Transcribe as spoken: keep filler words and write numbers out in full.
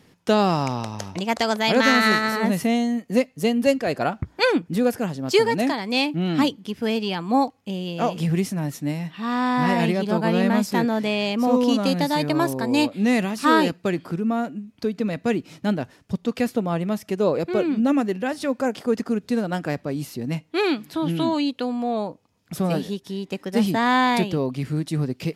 ありがとうございます。すみません、前前回から、うん、じゅうがつから始まったのね。じゅうがつからね、うん、はい、岐阜エリアも、えー、あ、岐阜リスナーですね。はい、はい、ありがとうございます。広がりましたので、もう聞いていただいてますかね。ね、ラジオやっぱり車といってもやっぱりなんだ、ポッドキャストもありますけど、やっぱり生でラジオから聞こえてくるっていうのがなんかやっぱりいいですよね。うん、そうそう、うん、いいと思う。ぜひ聞いてください。ちょっと岐阜地方でけ